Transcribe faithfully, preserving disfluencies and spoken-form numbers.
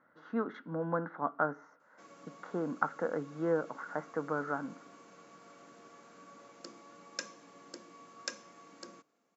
huge moment for us. It came after a year of festival runs.